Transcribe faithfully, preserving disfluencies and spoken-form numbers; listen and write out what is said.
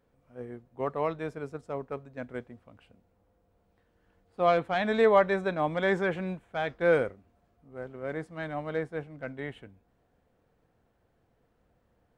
I got all these results out of the generating function. So, I finally what is the normalization factor? Well, where is my normalization condition?